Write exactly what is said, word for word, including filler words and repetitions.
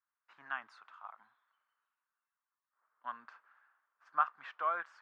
hineinzutragen. Und es macht mich stolz,